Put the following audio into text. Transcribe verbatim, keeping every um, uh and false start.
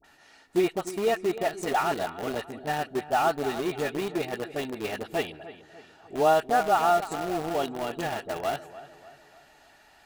في تصفيات كأس العالم والتي انتهت بالتعادل الإيجابي بهدفين بهدفين. وتابع سموه المواجهة